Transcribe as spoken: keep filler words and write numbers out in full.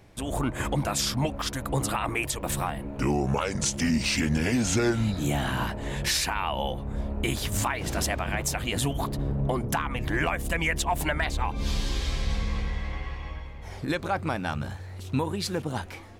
suchen, um das Schmuckstück unserer Armee zu befreien. Du meinst die Chinesen? Ja, Shao. Ich weiß, dass er bereits nach ihr sucht. Und damit läuft er mir ins offene Messer. Lebrac mein Name. Maurice Lebrac.